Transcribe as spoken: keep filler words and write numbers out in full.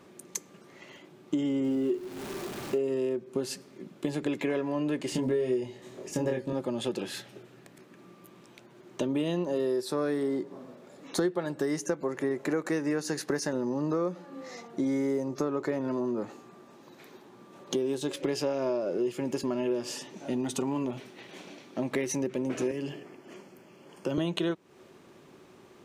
Y eh, pues pienso que Él creó el mundo y que siempre está interactuando con nosotros. También eh, soy, soy panenteísta porque creo que Dios se expresa en el mundo y en todo lo que hay en el mundo. Que Dios se expresa de diferentes maneras en nuestro mundo, aunque es independiente de Él. También creo